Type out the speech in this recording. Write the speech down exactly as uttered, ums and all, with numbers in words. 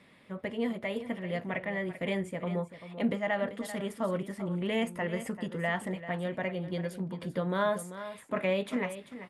¿no? Pequeños detalles que en realidad marcan la diferencia, como empezar a ver tus series favoritas en inglés, tal vez subtituladas en español para que entiendas un poquito más, porque de hecho en las